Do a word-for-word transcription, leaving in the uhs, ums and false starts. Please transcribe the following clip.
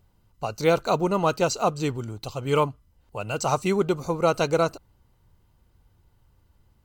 ፓትርያርክ አቡነ ማትያስ ኣብ ዘይብሉ ተኸቢሮም ዋና ጸሓፊ ውድብ ሕቡራት ሃገራት